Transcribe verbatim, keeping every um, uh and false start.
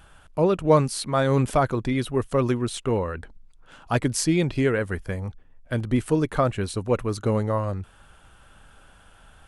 All at once my own faculties were fully restored. I could see and hear everything, and be fully conscious of what was going on.